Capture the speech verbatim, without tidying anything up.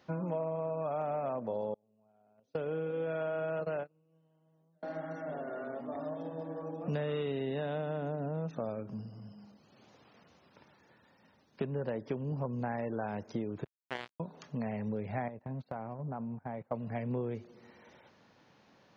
Nam mô Bổn Sư Thích Ni Phật. Kính thưa đại chúng, hôm nay là chiều thứ sáu, ngày mười hai tháng sáu năm hai nghìn không trăm hai mươi,